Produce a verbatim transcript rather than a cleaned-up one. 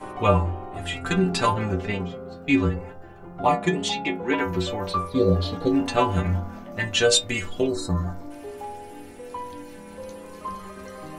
Well, if she couldn't tell him the things she was feeling, why couldn't she get rid of the sorts of feelings she couldn't tell him and just be wholesome?